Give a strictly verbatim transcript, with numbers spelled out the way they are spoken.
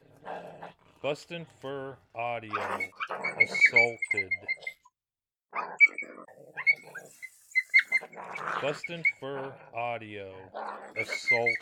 Bustin' Fur Audio assaulted. Bustin' Fur Audio assaulted.